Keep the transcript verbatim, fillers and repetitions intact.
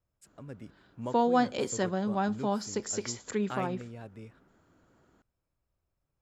four one eight seven one four six six three five